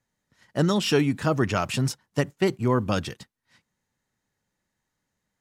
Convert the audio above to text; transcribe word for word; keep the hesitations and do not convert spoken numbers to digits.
And they'll show you coverage options that fit your budget.